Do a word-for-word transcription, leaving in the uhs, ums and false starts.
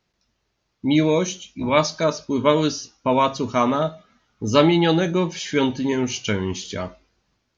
"Miłość i łaska spływały z pałacu Hana, zamienionego w świątynię szczęścia."